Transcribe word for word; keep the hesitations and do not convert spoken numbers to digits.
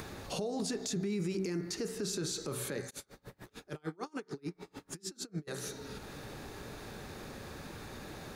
holds it to be the antithesis of faith. And ironically, this is a myth